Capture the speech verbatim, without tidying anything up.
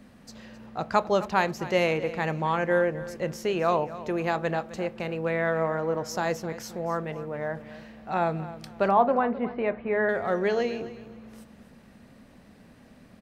a couple of times a day to kind of monitor and, and see, oh, do we have an uptick anywhere or a little seismic swarm anywhere? Um, but all the ones you see up here are really